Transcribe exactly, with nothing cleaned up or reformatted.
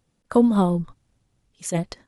"Come home," he said.